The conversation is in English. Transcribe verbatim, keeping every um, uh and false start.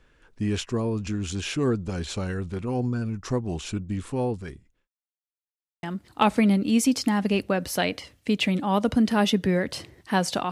The astrologers assured thy sire that all manner troubles should befall thee. Offering an easy-to-navigate website featuring all the Plantage Buurt has to offer.